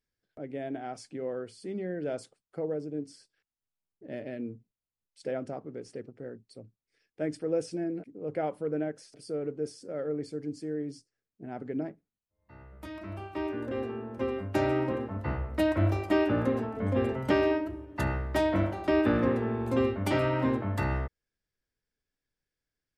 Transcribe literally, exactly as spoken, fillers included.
Again, ask your seniors, ask co-residents, and stay on top of it, stay prepared. So thanks for listening. Look out for the next episode of this uh, Early Surgeon series, and have a good night.